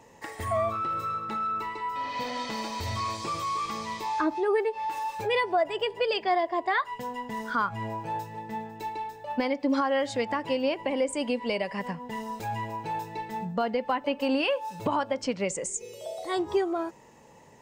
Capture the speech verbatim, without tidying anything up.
आप लोगों ने मेरा बर्थडे गिफ्ट भी लेकर रखा था? हाँ, मैंने तुम्हारे और श्वेता के लिए पहले से गिफ्ट ले रखा था। बर्थडे पार्टी के लिए बहुत अच्छी ड्रेसेस। थैंक यू माँ।